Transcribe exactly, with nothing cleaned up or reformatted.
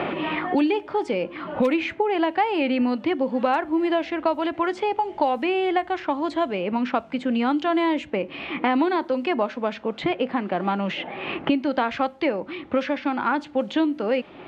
উল্লেখ্য যে হরিশপুর এলাকায় এরই মধ্যে বহুবার ভূমিধসের কবলে পড়েছে এবং কবে এলাকা সহজ হবে এবং সবকিছু নিয়ন্ত্রণে আসবে এমন আতঙ্কে বসবাস করছে এখানকার মানুষ। কিন্তু তা সত্ত্বেও প্রশাসন আজ পর্যন্ত